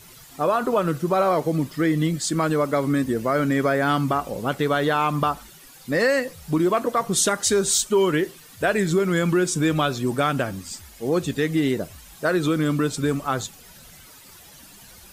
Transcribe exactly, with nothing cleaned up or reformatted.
abantu bano tubalabako mu training simanyi wa government evaayo nebayamba oba tebayamba naye buli batuka ku success story that is when we embrace them as Ugandans oba okitegeera that is when we embrace them as